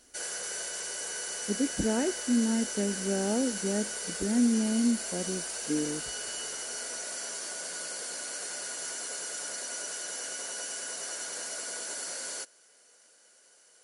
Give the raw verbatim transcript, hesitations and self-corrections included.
With this price, you might as well get the brand name Huddersfield.